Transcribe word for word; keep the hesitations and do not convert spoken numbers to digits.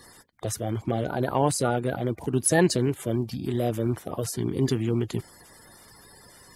Das war nochmal eine Aussage einer Produzentin von The Eleventh aus dem Interview mit dem